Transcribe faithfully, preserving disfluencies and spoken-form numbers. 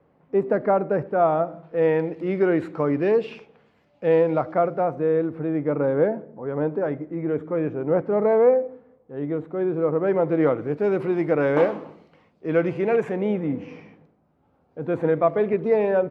Esta carta está en Igrois Kodesh, en las cartas del Frierdiker Rebbe. Obviamente hay Igrois Kodesh de nuestro Rebbe y hay Igrois Kodesh de los Rebbeim anteriores. Este es del Frierdiker Rebbe. El original es en Yiddish. Entonces en el papel que tienen